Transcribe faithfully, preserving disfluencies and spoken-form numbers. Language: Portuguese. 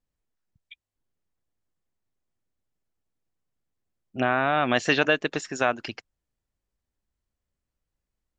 Ah, mas você já deve ter pesquisado o que que...